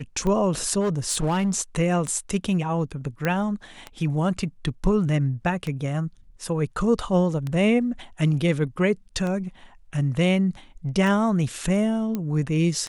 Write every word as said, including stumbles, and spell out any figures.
troll saw the swine's tail sticking out of the ground, he wanted to pull them back again, so he caught hold of them and gave a great tug, and then down he fell with his